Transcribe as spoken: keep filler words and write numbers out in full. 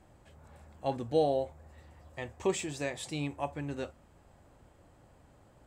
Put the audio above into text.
of the bowl and pushes that steam up into the